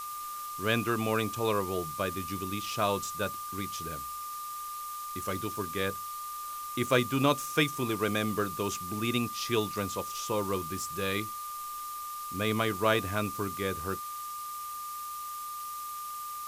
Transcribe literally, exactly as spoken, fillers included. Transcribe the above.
rendered more intolerable by the Jubilee shouts that reach them. If I do forget, if I do not faithfully remember those bleeding children of sorrow this day, may my right hand forget her